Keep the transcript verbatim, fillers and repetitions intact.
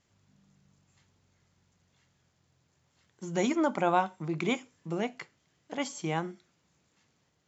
сдаю на права в игре black russian